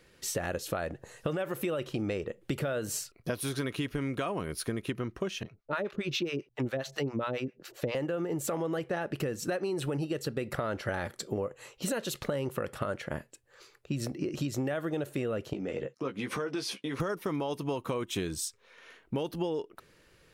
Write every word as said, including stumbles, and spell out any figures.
satisfied. He'll never feel like he made it because that's what's going to keep him going. It's going to keep him pushing. I appreciate investing my fandom in someone like that because that means when he gets a big contract, or he's not just playing for a contract. He's he's never going to feel like he made it. Look, you've heard this. You've heard from multiple coaches, multiple